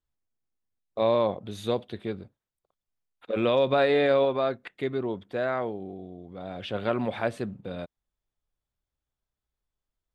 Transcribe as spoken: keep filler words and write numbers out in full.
اه بالظبط كده. فاللي هو بقى ايه، هو بقى كبر وبتاع وبقى شغال محاسب.